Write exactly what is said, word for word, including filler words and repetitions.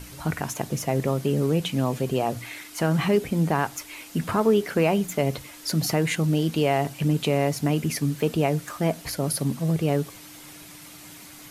podcast episode or the original video. So I'm hoping that you probably created some social media images, maybe some video clips or some audio